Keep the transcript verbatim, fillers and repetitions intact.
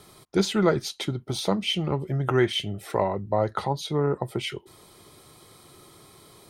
This relates to the presumption of immigration fraud by consular officials.